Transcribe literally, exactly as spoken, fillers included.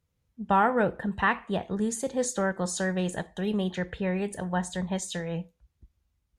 Barr wrote compact yet lucid historical surveys of three major periods of Western history.